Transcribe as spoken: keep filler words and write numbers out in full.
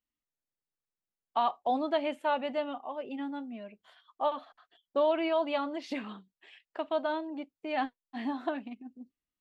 A, onu da hesap edemem. Ah, inanamıyorum. Ah, doğru yol yanlış yol. Kafadan gitti ya.